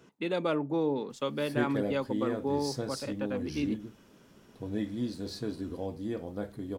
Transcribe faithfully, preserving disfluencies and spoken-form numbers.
ɗiɗaɓal soɓe dama jeego bal goo wota e tataɓe ɗiɗi. Ton Église ne cesse de grandir en accueillant